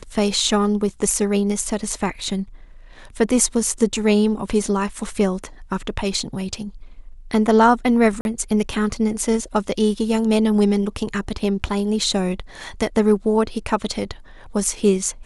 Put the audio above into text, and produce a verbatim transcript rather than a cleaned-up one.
face shone with the serenest satisfaction, for this was the dream of his life fulfilled after patient waiting, and the love and reverence in the countenances of the eager young men and women looking up at him plainly showed that the reward he coveted was his